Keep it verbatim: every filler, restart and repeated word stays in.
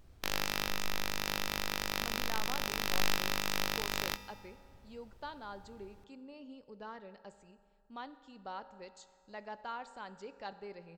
ਮਹਿਲਾਵਾਂ ਦੇ ਮੌਕੇ, ਕੌਸ਼ਲ ਅਤੇ ਯੋਗਤਾ ਨਾਲ ਜੁੜੇ ਕਿੰਨੇ ਹੀ ਉਦਾਹਰਣ ਅਸੀਂ ਮਨ ਕੀ ਬਾਤ ਵਿੱਚ ਲਗਾਤਾਰ ਸਾਂਝੇ ਕਰਦੇ ਰਹੇ।